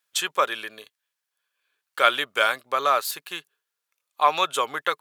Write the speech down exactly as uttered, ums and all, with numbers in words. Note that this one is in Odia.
ବୁଝିପାରିଲିନି । କାଲି ବ୍ୟାଙ୍କ୍ ବାଲା ଆସିକି ଆମ ଜମିଟାକୁ